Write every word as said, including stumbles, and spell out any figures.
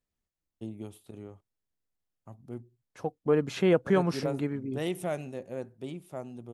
şey gösteriyor. Abi, Çok böyle bir şey yapıyormuşum evet biraz gibi bir. beyefendi, evet beyefendi